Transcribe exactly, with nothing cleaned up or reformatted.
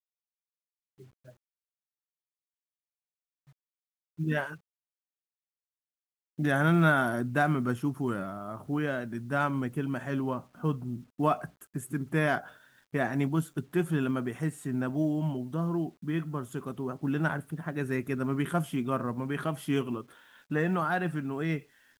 يعني يعني انا الدعم بشوفه يا اخويا، إن الدعم كلمة حلوة، حضن، وقت، استمتاع. يعني بص، الطفل لما بيحس ان ابوه وامه في ظهره بيكبر ثقته، كلنا عارفين حاجة زي كده، ما بيخافش يجرب، ما بيخافش يغلط، لانه عارف انه ايه،